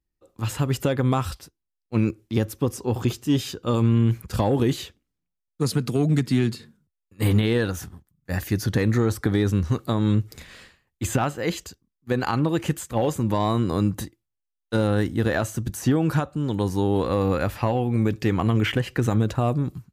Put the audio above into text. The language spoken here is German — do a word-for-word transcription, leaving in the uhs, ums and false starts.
was habe ich da gemacht? Und jetzt wird's auch richtig ähm, traurig. Du hast mit Drogen gedealt. Nee, nee, das wäre viel zu dangerous gewesen. ähm, ich saß echt, wenn andere Kids draußen waren und äh, ihre erste Beziehung hatten oder so äh, Erfahrungen mit dem anderen Geschlecht gesammelt haben,